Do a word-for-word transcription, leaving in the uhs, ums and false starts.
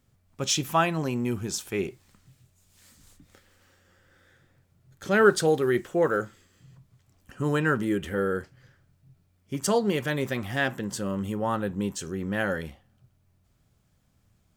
But she finally knew his fate. Clara told a reporter who interviewed her, "He told me if anything happened to him, he wanted me to remarry."